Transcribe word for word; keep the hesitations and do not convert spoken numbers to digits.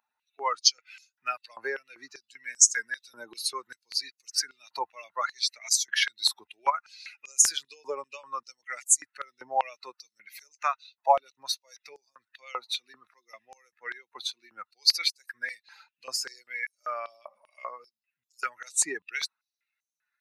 që në pranverën e vitit dy mijë e njëzet e një të negociohet një pozitë për cilën ato paraprakisht as që kishin diskutuar, dhe siç ndodhë rëndom në demokracitë perëndimore ato të mirëfillta, palët mos pajtohen për qëllime programore, por jo për qëllime postësh, tek ne do se jemi uh, uh, demokracie prisht.